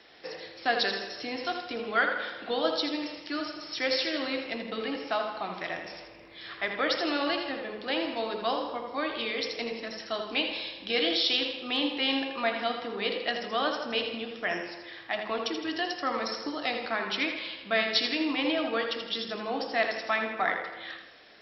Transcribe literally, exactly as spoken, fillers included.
such as sense of teamwork, goal-achieving skills, stress relief, and building self-confidence. I personally have been playing volleyball for four years and it has helped me get in shape, maintain my healthy weight, as well as make new friends. I contributed for my school and country by achieving many awards, which is the most satisfying part.